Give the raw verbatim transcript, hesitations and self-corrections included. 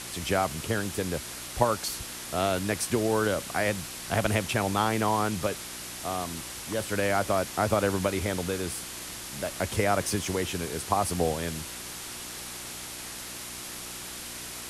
It's a job from Carrington to Parks uh, next door. To, I had I happen to have Channel nine on, but um, yesterday I thought I thought everybody handled it as a chaotic situation as possible, and